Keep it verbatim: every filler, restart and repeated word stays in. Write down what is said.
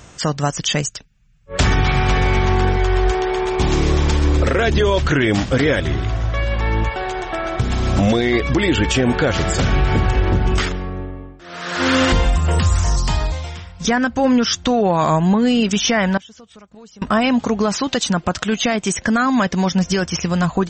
пятьсот двадцать шесть. Радио Крым Реалии. Мы ближе, чем кажется. Я напомню, что мы вещаем на шестьсот сорок восемь АМ круглосуточно. Подключайтесь к нам. Это можно сделать, если вы находитесь